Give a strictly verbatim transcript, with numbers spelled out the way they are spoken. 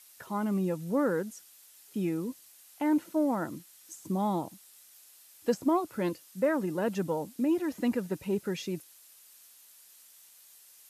Economy of words, few, and form, small. The small print, barely legible, made her think of the paper she'd